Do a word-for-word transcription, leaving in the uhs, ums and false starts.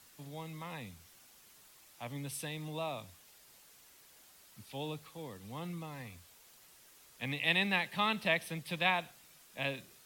of one mind, having the same love, in full accord, one mind. And, and in that context, and to that, uh,